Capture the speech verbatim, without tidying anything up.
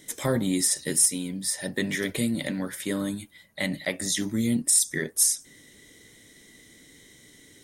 Both parties, it seems, had been drinking and were feeling in exuberant spirits.